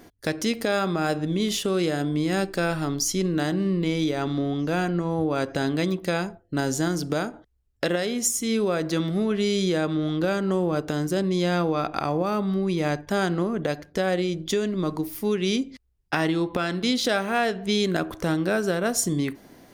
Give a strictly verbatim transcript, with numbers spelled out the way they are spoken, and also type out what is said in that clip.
Katika maadhimisho ya miaka hamsini na nne ya muungano wa Tanganyika na Zanzibar, Rais wa Jamhuri ya Muungano wa Tanzania wa awamu ya tano, Daktari John Magufuli, aliupandisha hadhi na kutangaza rasmi